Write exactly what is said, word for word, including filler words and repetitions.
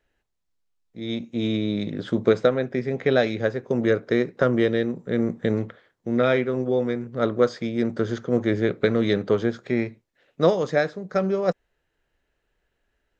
Y, y supuestamente dicen que la hija se convierte también en, en, en una Iron Woman, algo así, entonces como que dice, bueno, y entonces que... No, o sea, es un cambio